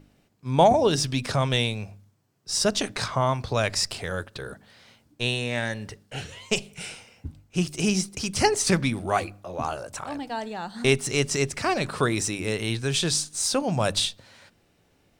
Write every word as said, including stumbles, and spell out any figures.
Maul is becoming such a complex character, and he, he he's he tends to be right a lot of the time. Oh my god, yeah. It's it's it's kind of crazy. It, it, there's just so much